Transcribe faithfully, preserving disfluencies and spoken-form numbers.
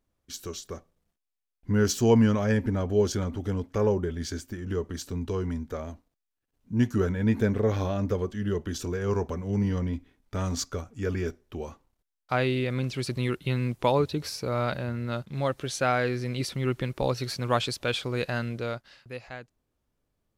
Myös Suomi on aiempina vuosina tukenut taloudellisesti yliopiston toimintaa. Nykyään eniten rahaa antavat yliopistolle Euroopan unioni, Tanska ja Liettua. I am interested in, in politics uh, and uh, more precise in Eastern European politics in Russia especially, and uh, they had